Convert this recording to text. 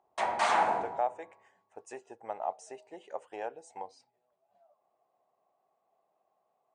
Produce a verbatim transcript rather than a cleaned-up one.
In der Grafik verzichtet man absichtlich auf Realismus.